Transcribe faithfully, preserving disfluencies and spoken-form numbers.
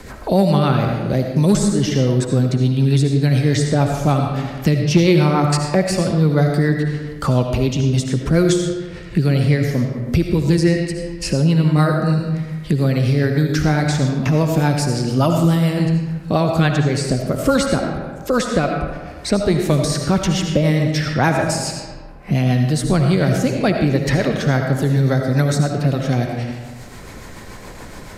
Oh my, like most of the show is going to be new music. You're going to hear stuff from the Jayhawks' excellent new record called Paging Mister Proust. You're going to hear from People Visit, Selena Martin. You're going to hear new tracks from Halifax's Loveland, all kinds of great stuff. But first up, first up, something from Scottish band Travis. And this one here, I think might be the title track of their new record. No, it's not the title track.